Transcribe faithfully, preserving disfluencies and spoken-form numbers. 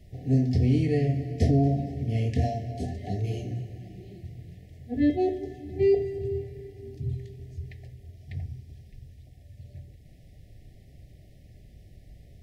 Nuntuire tu mieta. Amin.